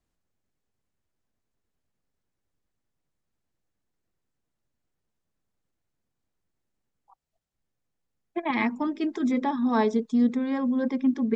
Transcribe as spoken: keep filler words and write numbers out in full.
হ্যাঁ, এখন কিন্তু যেটা হয় যে টিউটোরিয়াল গুলোতে কিন্তু